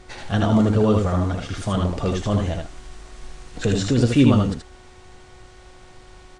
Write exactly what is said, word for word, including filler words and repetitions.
and I'm going to go over and I'm going to actually find my post on here. So just give us a few moments.